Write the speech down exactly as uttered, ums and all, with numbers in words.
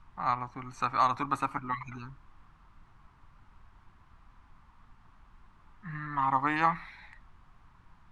على طول سافر، على طول بسافر لوحدي يعني. أمم، عربية.